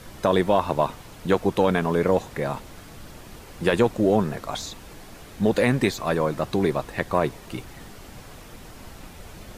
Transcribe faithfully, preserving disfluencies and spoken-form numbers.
Tämä oli vahva, joku toinen oli rohkea ja joku onnekas. Mut entisajoilta tulivat he kaikki.